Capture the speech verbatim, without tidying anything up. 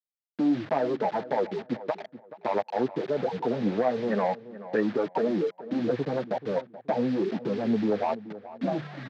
下一个赶快报警去找，找了好久，在两公里外面哦的一个公园，因为是看到小朋友半夜一直在那边滑，那